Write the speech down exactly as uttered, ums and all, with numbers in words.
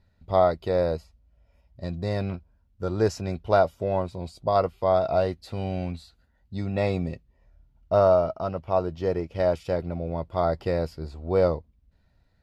podcast, and then the listening platforms on Spotify, iTunes, you name it. Uh, unapologetic hashtag number one podcast as well.